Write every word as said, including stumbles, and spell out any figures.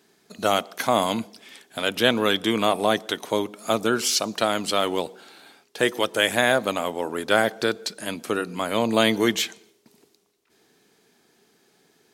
dot com, and I generally do not like to quote others. Sometimes I will take what they have and I will redact it and put it in my own language.